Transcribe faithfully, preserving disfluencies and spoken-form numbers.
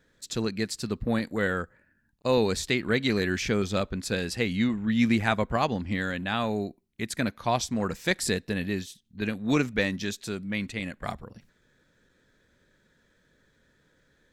till it gets to the point where, oh, a state regulator shows up and says, hey, you really have a problem here, and now it's going to cost more to fix it than it is than it would have been just to maintain it properly.